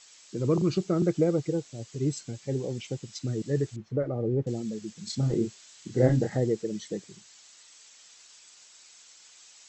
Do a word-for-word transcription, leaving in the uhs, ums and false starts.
انا برضه شفت عندك لعبه كده بتاعت ريس كانت حلوه قوي، مش فاكر اسمها ايه، لعبه سباق العربيات اللي عندك دي كان اسمها ايه؟ جراند حاجه كده مش فاكر.